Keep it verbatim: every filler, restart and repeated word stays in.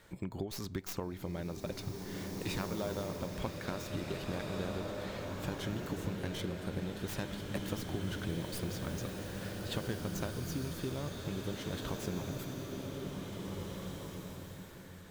Ein großes Big Sorry von meiner Seite. Ich habe leider beim Podcast, wie ihr gleich merken werdet, falsche Mikrofoneinstellungen verwendet, weshalb ich etwas komisch klinge ausnahmsweise. Ich hoffe, ihr verzeiht uns diesen Fehler und wir wünschen euch trotzdem noch einen